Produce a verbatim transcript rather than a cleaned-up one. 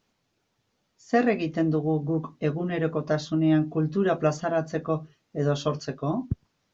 Zer egiten dugu guk egunerokotasunean kultura plazaratzeko edo sortzeko?